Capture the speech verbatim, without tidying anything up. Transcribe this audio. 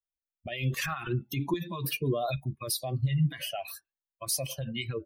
Mae ein car yn digwydd bod rhywle y gwmpas fan hyn bellach, os all hynny helpu.